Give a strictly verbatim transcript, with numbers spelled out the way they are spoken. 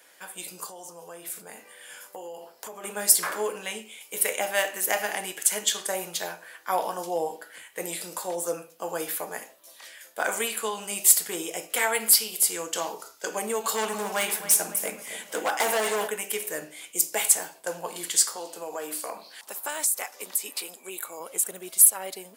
You can call them away from it. Or probably most importantly, if they ever, there's ever any potential danger out on a walk, then you can call them away from it. But a recall needs to be a guarantee to your dog that when you're calling them away from something, that whatever you're going to give them is better than what you've just called them away from. The first step in teaching recall is going to be deciding